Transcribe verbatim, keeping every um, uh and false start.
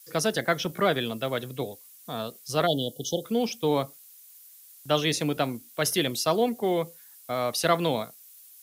сказать, а как же правильно давать в долг? А, Заранее подчеркну, что даже если мы там постелим соломку, все равно